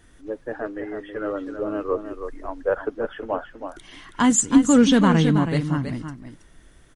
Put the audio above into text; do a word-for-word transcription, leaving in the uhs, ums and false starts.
مثل همه شنوندگان رادیو پیام در خدمت شما شما از این پروژه برای ما بفرمایید.